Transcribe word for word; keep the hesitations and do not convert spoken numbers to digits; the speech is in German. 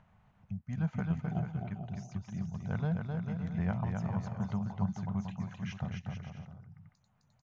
In Bielefeld und Bochum gibt es zudem Modelle, die die Lehramtsausbildung konsekutiv gestalten.